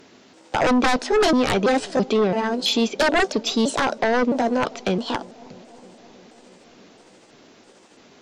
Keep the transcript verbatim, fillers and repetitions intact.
But when there are too many ideas floating around, she is able to tease out all the knots and help.